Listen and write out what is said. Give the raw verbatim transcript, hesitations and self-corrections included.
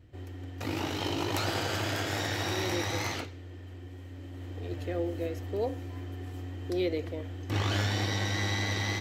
ये क्या हो गया इसको, ये देखें